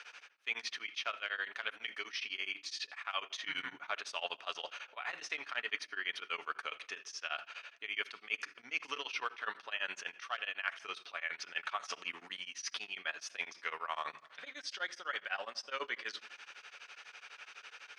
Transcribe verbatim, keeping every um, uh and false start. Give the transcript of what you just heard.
things to each other and kind of negotiate how to how to solve a puzzle. Well, I had the same kind of experience with Overcooked. It's uh, you know, you have to make make little short-term plans and try to enact those plans, and then constantly re-scheme as things go wrong. I think it strikes the right balance though, because